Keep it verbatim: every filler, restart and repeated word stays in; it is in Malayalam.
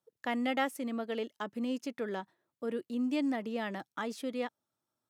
കന്നഡ സിനിമകളിൽ അഭിനയിച്ചിട്ടുള്ള ഒരു ഇന്ത്യൻ നടിയാണ് ഐശ്വര്യ.